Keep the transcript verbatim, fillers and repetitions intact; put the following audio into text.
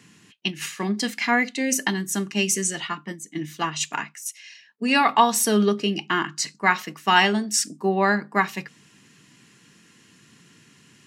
in front of characters, and in some cases it happens in flashbacks. We are also looking at graphic violence, gore, graphic